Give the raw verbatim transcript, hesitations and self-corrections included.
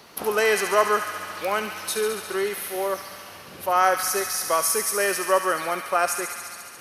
Couple layers of rubber, one, two, three, four, five, six, about six layers of rubber and one plastic